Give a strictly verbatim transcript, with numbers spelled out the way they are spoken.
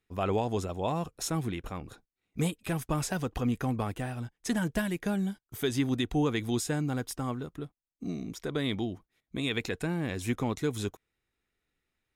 valoir vos avoirs sans vous les prendre. Mais quand vous pensez à votre premier compte bancaire, tu sais, dans le temps à l'école, là, vous faisiez vos dépôts avec vos scènes dans la petite enveloppe. Là. Hum, c'était bien beau. Mais avec le temps, ce vieux compte-là vous a